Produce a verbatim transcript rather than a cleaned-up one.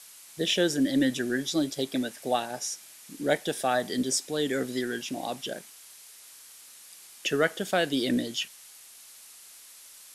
This shows an image originally taken with glass, rectified and displayed over the original object. To rectify the image,